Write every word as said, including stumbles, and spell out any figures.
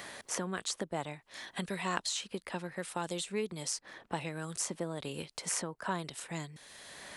So much the better, and perhaps she could cover her father's rudeness by her own civility to so kind a friend.